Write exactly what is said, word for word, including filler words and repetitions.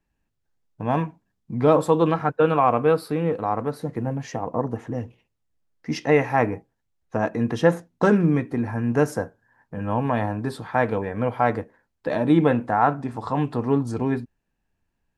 تمام. جاء قصاد الناحيه التانيه العربيه الصيني، العربيه الصيني كانها ماشيه على الارض فلات، مفيش اي حاجه. فانت شايف قمه الهندسه، ان هم يهندسوا حاجه ويعملوا حاجه تقريبا تعدي فخامه الرولز رويس.